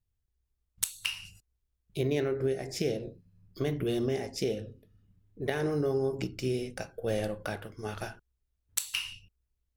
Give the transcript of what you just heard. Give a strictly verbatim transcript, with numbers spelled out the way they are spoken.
I nino dwe acel me dwe me acel dano nwongo gitye ka kwero Kato mwaka.